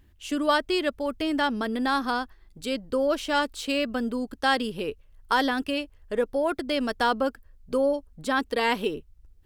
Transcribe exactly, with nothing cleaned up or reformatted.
शुरुआती रिपोर्टें दा मन्नना हा जे दो शा छे बंदूकधारी हे, हालां के रिपोर्ट दे मताबक दो जां त्रै हे।